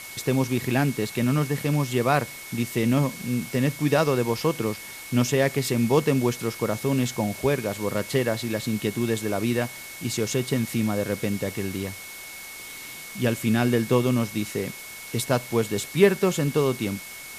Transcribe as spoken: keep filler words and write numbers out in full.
estemos vigilantes, que no nos dejemos llevar. Dice, no, tened cuidado de vosotros, no sea que se emboten vuestros corazones con juergas, borracheras y las inquietudes de la vida y se os eche encima de repente aquel día. Y al final del todo nos dice, estad pues despiertos en todo tiempo,